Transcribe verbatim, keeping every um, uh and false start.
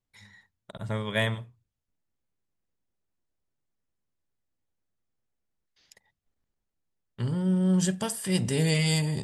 Vraiment. Hmm, j'ai pas fait des,